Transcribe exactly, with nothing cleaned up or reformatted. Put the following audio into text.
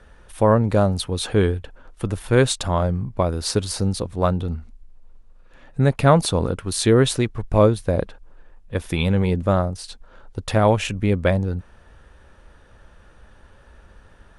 Foreign guns was heard for the first time by the citizens of London. In the council it was seriously proposed that, if the enemy advanced, the tower should be abandoned.